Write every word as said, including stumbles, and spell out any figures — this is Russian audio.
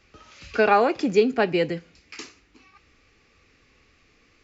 караоке день победы